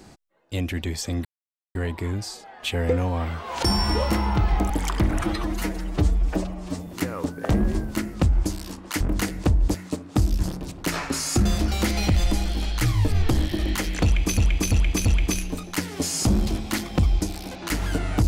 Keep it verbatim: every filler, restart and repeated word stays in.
Introducing Grey Goose Cherry Noir. Yo, baby.